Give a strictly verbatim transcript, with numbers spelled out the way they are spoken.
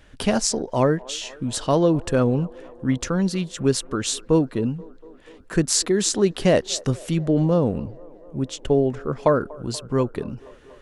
Castle arch, whose hollow tone returns each whisper spoken, could scarcely catch the feeble moan which told her heart was broken.